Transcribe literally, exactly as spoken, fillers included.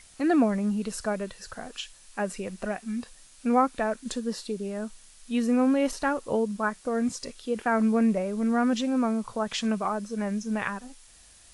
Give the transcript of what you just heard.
In the morning he discarded his crutch, as he had threatened, and walked out to the studio, using only a stout old blackthorn stick he had found one day when rummaging among a collection of odds and ends in the attic.